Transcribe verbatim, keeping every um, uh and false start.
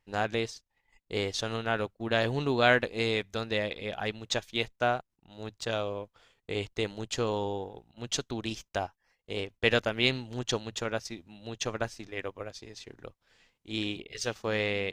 nacionales eh, son una locura. Es un lugar eh, donde eh, hay mucha fiesta, mucho, este, mucho, mucho turista, eh, pero también mucho, mucho, brasi- mucho brasilero, por así decirlo. Y esa fue